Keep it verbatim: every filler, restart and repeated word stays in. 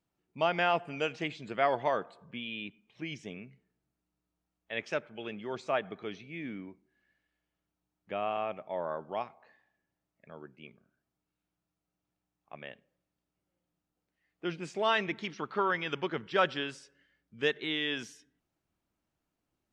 My mouth and meditations of our hearts be pleasing and acceptable in your sight, because you, God, are our rock and our Redeemer. Amen. There's this line that keeps recurring in the book of Judges that is